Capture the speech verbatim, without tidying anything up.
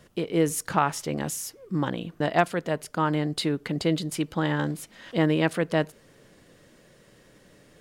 is costing us money. The effort that's gone into contingency plans and the effort that's